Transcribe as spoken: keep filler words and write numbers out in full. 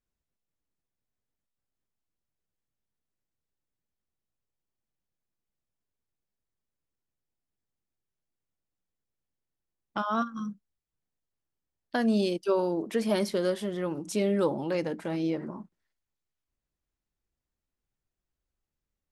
啊，那你就之前学的是这种金融类的专业吗？